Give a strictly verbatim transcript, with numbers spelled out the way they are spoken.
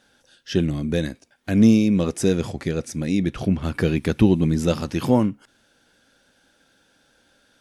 של נועם בנט. אני מרצה וחוקר עצמאי בתחום הקריקטורות במזרח התיכון.